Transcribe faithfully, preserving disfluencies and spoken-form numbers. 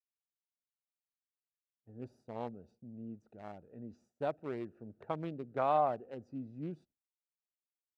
And this psalmist needs God, and he's separated from coming to God as he's used to.